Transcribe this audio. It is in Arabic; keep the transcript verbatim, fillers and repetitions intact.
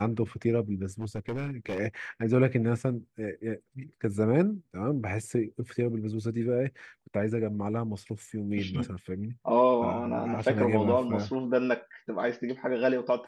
عنده فطيره بالبسبوسه كده ك- عايز اقول لك ان مثلا آه، آه، كان زمان تمام بحس الفطيره بالبسبوسه دي بقى إيه، كنت عايز اجمع لها مصروف في يومين مثلا فاهمني. اه، انا ف- انا عشان فاكر اجيبها موضوع ف المصروف ده، انك تبقى عايز تجيب حاجه غاليه وتقعد